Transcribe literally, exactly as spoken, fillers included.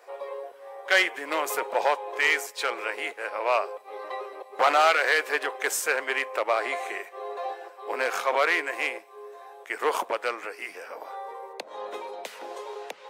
कई दिनों से बहुत तेज चल रही है हवा। बना रहे थे जो किस्से मेरी तबाही के, उन्हें खबर ही नहीं कि रुख बदल रही है हवा।